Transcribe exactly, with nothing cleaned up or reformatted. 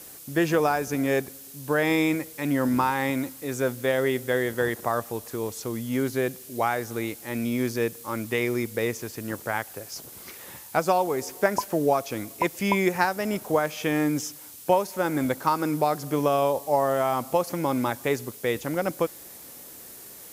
visualizing it, brain and your mind is a very, very, very powerful tool. So use it wisely and use it on a daily basis in your practice. As always, thanks for watching. If you have any questions, post them in the comment box below or uh, post them on my Facebook page. I'm going to put